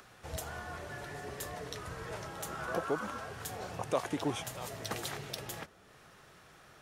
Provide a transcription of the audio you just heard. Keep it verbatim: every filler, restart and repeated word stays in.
Hop, hop. Wat tactikus.